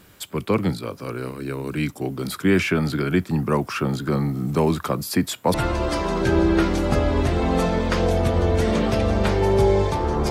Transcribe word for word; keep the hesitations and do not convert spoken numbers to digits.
Sporta organizatori jau, jau rīko gan skriešanas, gan ritiņbraukšanas, gan daudz kādus citus pasākumus.